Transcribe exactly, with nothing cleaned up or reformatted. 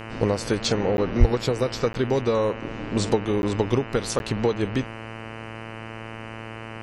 u nastojećem, ovo, mogoće vam znači ta tri boda zbog, zbog grupe, jer svaki bod je bit.